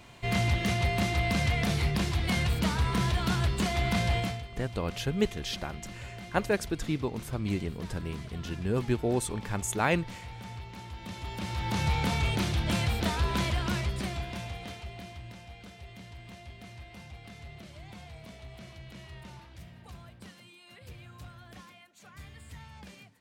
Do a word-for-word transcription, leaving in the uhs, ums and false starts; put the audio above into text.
Der deutsche Mittelstand. Handwerksbetriebe und Familienunternehmen, Ingenieurbüros und Kanzleien.